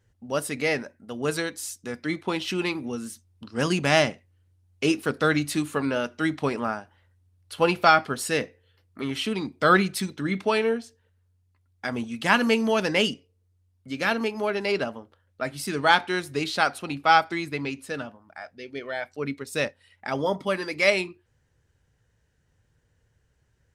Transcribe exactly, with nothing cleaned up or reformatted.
once again, the Wizards, their three-point shooting was really bad. eight for thirty-two from the three-point line, twenty-five percent. When you're shooting thirty-two three-pointers, I mean, you got to make more than eight. You got to make more than eight of them. Like you see the Raptors, they shot twenty-five threes. They made ten of them. They were at forty percent. At one point in the game,